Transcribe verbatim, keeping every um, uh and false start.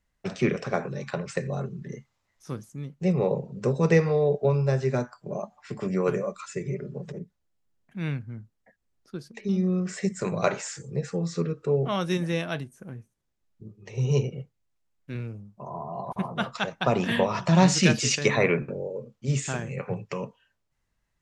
給料高くない可能性もあるんで。そうですね。でも、どこでも同じ額は副業はい。では稼げるので、っうん、うん。そうですよね。ていう説もありっすよね。そうすると、ああ、全然ありです、ありです。ねえ、うん。ああ、なんかやっぱりこう新しい知難しいと識入る言います。のいいっすね、はい。本当。